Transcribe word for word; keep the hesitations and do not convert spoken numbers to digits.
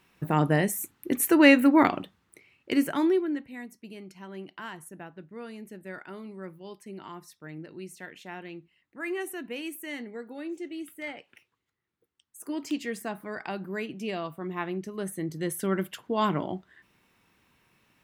with all this. It's the way of the world. It is only when the parents begin telling us about the brilliance of their own revolting offspring that we start shouting, "Bring us a basin, we're going to be sick." School teachers suffer a great deal from having to listen to this sort of twaddle